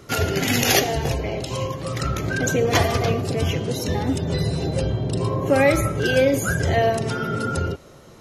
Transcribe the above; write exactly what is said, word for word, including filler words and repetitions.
fresh. Kasi wala na tayong fresh. Ubus na. First is um,